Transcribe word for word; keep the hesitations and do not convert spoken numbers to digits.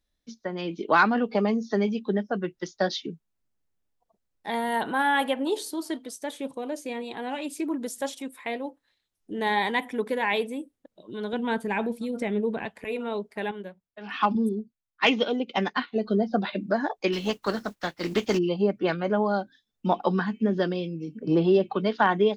السنة دي، وعملوا كمان السنة دي كنافة بالبيستاشيو. آه ما عجبنيش صوص البيستاشيو خالص، يعني انا رأيي سيبوا البيستاشيو في حاله، ن- ناكله كده عادي من غير ما تلعبوا فيه وتعملوه بقى كريمة والكلام ده. ارحموه. عايزة اقول لك انا احلى كنافة بحبها اللي هي الكنافة بتاعت البيت اللي هي بيعملها م- امهاتنا زمان، دي اللي هي كنافة عادية